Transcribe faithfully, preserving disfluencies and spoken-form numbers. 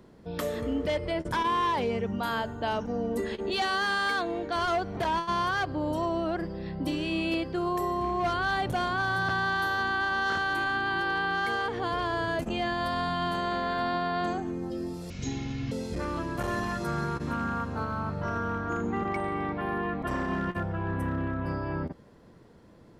Tetes air matamu yang kau tabur di tuai bahagia.